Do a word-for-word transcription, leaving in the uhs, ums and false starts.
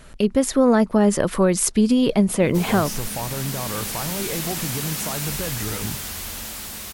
Apis will likewise afford speedy and certain help. The father and daughter are finally able to get inside the bedroom.